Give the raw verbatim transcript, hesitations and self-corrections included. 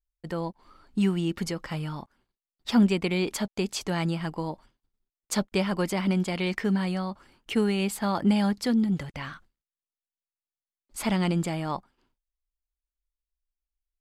도 유이 부족하여 형제들을 접대치도 아니하고 접대하고자 하는 자를 금하여 교회에서 내어 쫓는도다. 사랑하는 자여,